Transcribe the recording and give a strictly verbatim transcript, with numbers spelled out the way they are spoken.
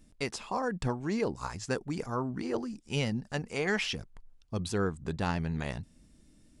"It's hard to realize that we are really in an airship," observed the Diamond Man.